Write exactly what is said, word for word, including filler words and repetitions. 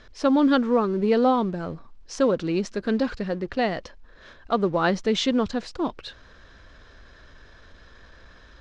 Someone had rung the alarm bell, so at least the conductor had declared. Otherwise they should not have stopped.